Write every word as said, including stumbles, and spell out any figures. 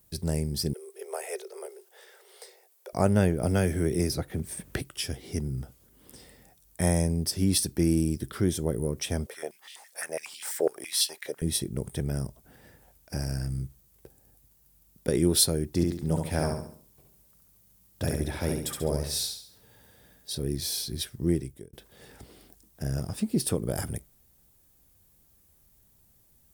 his name's in in my head at the moment. But I know I know who it is. I can f- picture him. And he used to be the Cruiserweight World Champion, and then he fought Usyk, and Usyk knocked him out. Um, but he also did knock out David Haye twice. So he's he's really good. Uh, I think he's talking about having a